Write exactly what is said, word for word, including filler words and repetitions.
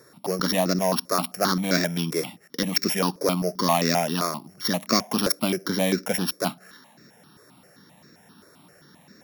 kuinka sieltä noustaan vähän myöhemminkin edustusjoukkueen mukaan ja, ja sieltä kakkosesta, ykkösen, ykkösestä